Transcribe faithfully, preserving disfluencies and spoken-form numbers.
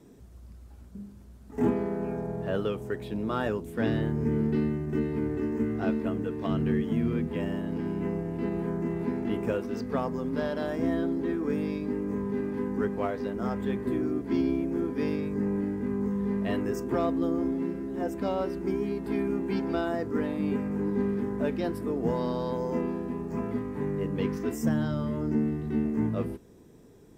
Hello, Friction, my old friend. I've come to ponder you again, because this problem that I am doing requires an object to be moving, and this problem has caused me to beat my brain against the wall. It makes the sound of